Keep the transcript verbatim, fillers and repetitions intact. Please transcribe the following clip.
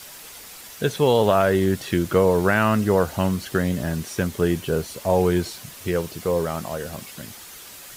This will allow you to go around your home screen and simply just always be able to go around all your home screen.